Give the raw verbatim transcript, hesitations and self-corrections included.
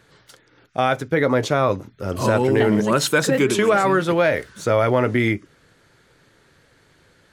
Uh, I have to pick up my child uh, this oh, afternoon. Well, that's, that's a good two reason. hours away, so I want to be